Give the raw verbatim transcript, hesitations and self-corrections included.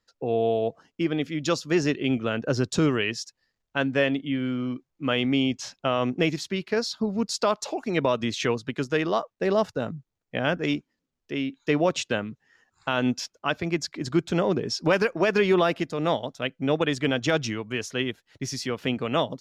or even if you just visit England as a tourist, and then you may meet um, native speakers who would start talking about these shows because they love they love them. Yeah, they they they watch them, and I think it's it's good to know this. Whether whether you like it or not, like nobody's gonna judge you, obviously, if this is your thing or not.